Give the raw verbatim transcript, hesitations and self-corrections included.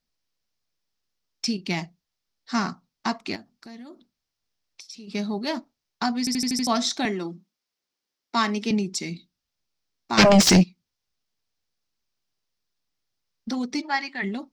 ठीक है। हाँ, अब क्या करो? ठीक है, हो गया। अब इसे वॉश कर लो पानी के नीचे, पानी से दो तीन बारी कर लो।